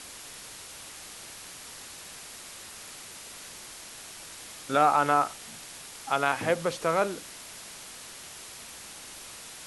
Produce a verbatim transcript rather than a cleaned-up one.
لا انا انا احب اشتغل.